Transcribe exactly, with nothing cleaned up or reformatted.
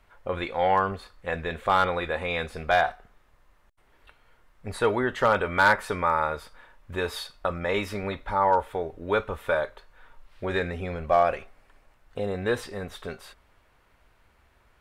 of the arms, and then finally the hands and bat. And so we're trying to maximize this amazingly powerful whip effect within the human body. And in this instance,